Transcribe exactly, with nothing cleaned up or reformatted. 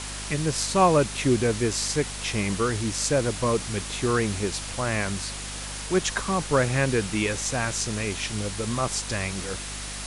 In the solitude of his sick chamber he set about maturing his plans, which comprehended the assassination of the mustanger,